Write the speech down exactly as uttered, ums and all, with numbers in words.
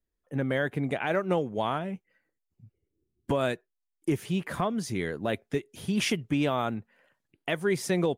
an American guy. I don't know why, but if he comes here, like the, he should be on every single